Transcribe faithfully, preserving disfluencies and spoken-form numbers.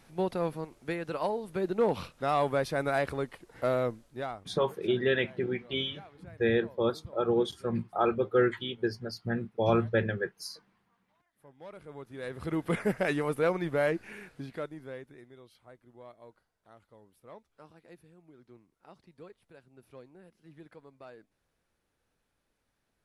Motto van, ben je er al of ben je er nog? Nou, wij zijn er eigenlijk, uh, ja. Of alien activity there first arose from Albuquerque businessman Paul Benowitz. Vanmorgen wordt hier even geroepen. Je was er helemaal niet bij, dus je kan het niet weten. Inmiddels Heike Dubois ook aangekomen op het strand. Nou ga ik even heel moeilijk doen. Auch die Deutsch sprechende Freunde, herzlich willkommen bij